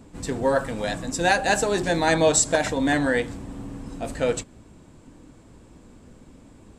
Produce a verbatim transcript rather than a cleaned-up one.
to working with. And so that, that's always been my most special memory of coaching.